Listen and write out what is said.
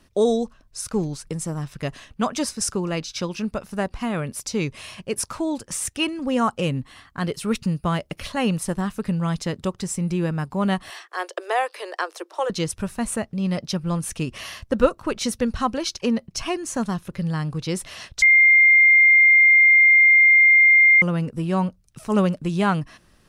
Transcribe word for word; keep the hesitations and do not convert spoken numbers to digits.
all schools in South Africa, not just for school-aged children, but for their parents too. It's called Skin We Are In, and it's written by acclaimed South African writer Doctor Sindiwe Magona and American anthropologist Professor Nina Jablonski. The book, which has been published in ten South African languages, following the young, following the young